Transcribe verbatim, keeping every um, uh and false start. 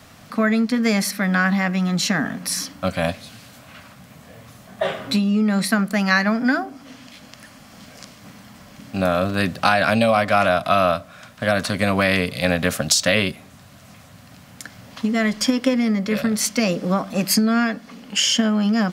according to this, for not having insurance. Okay. Do you know something I don't know? No, they. I, I know I got a. Uh, I got it taken away in a different state. You got a ticket in a different yeah. state. Well, it's not showing up